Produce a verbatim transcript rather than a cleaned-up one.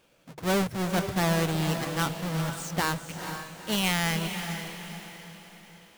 growth was a priority and not feeling stuck. And